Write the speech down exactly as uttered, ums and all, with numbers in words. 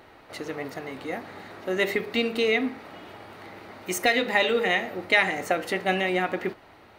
अच्छे से मेंशन नहीं किया। तो ये फिफ्टीन के इसका जो वैल्यू है वो क्या है, सबस्ट्रेट करने यहाँ पे